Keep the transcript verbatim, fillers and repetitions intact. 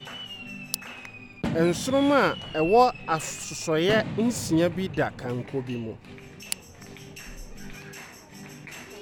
Ensoroma ewo asosoye nsia bi da kanko bi mu.